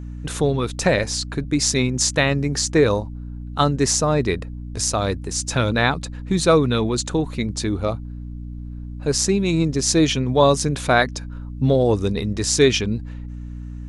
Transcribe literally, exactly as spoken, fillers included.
form of Tess could be seen standing still, undecided, beside this turnout whose owner was talking to her. Her seeming indecision was, in fact, more than indecision.